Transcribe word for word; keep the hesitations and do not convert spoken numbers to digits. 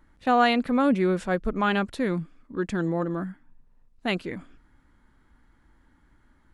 "Shall I incommode you if I put mine up too?" returned Mortimer. "Thank you."